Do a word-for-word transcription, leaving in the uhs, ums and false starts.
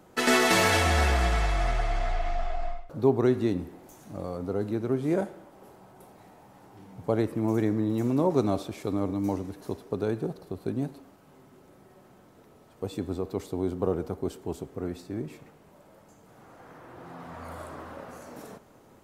Добрый день, дорогие друзья. По летнему времени немного, нас еще, наверное, может быть, кто-то подойдет, кто-то нет. Спасибо за то, что вы избрали такой способ провести вечер.